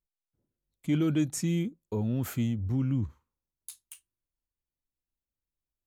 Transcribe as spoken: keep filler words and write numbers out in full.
Kí ló dé tí òun fi búlúù?